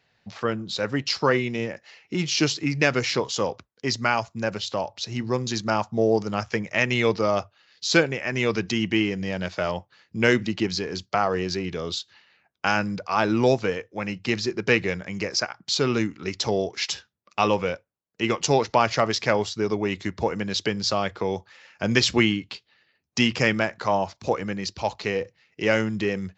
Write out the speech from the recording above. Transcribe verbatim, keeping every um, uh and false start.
conference, every training. He's just, he never shuts up. His mouth never stops. He runs his mouth more than I think any other, certainly any other D B in the N F L. Nobody gives it as Barry as he does. And I love it when he gives it the big one and gets absolutely torched. I love it. He got torched by Travis Kelce the other week, who put him in a spin cycle. And this week, D K Metcalf put him in his pocket. He owned him.